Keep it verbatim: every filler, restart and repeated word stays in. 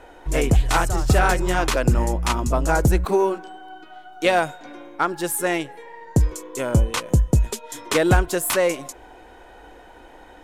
Hey, atichanya kano amba ngazi cool. Yeah, I'm just saying. Yeah, yeah. Girl, I'm just saying.